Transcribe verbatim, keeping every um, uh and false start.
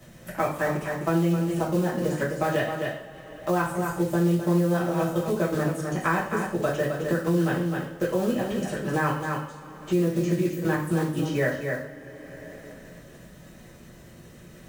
outside funding to supplement the district's budget. Alaska school funding formula allows local governments to add to the school budget with their own money, but only up to a certain amount. Juneau contributes the maximum each year.